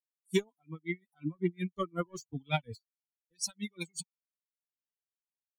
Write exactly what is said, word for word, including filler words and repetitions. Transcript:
Al movimiento Nuevos Juglares. Es amigo de sus